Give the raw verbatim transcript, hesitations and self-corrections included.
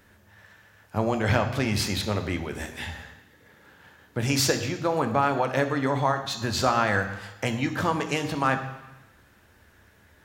I wonder how pleased he's going to be with it. But he said, you go and buy whatever your heart's desire, and you come into my